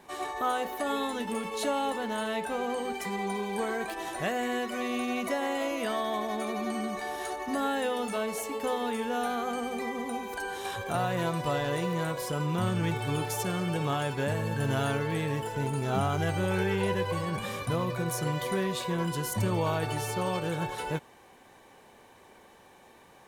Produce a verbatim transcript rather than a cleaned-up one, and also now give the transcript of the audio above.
I found a good job and I go to work every day on my old bicycle you loved. I am piling up some unread books under my bed, and I really think I'll never read again. No concentration, just a wide disorder.